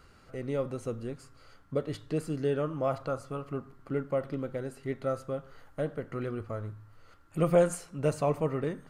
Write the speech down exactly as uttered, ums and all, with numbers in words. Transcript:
any of the subjects, but stress is laid on mass transfer, fluid, fluid particle mechanics, heat transfer and petroleum refining. Hello friends, that's all for today.